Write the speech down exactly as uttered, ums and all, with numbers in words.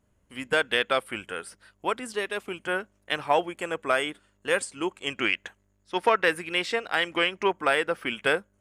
with the data filters. What is data filter and how we can apply it? Let's look into it. So for designation, I am going to apply the filter